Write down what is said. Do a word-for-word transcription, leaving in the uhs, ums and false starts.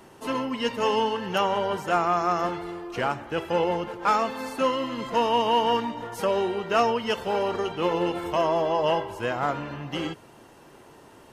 سوی تو نازم جهد خود افزون کن، سودای خورد و خواب ز اندی